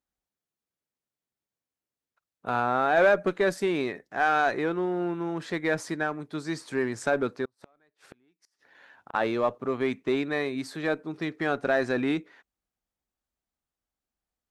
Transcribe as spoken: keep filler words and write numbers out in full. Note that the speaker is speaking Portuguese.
Ah, é é porque assim, ah, eu não, não cheguei a assinar muitos streamings, sabe? Eu tenho só Netflix. Aí eu aproveitei, né? Isso já um tempinho atrás ali.